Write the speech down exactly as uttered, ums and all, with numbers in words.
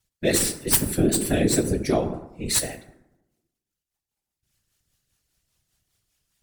"This is the first phase of the job," he said.